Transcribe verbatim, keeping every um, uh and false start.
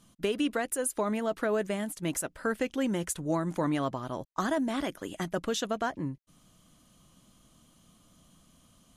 Baby Bretz's Formula Pro Advanced makes a perfectly mixed warm formula bottle automatically at the push of a button.